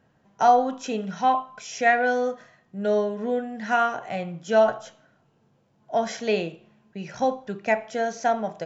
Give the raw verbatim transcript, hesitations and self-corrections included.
Ow Chin Hock, Cheryl Noronha and George Oehlers we hope to capture some of the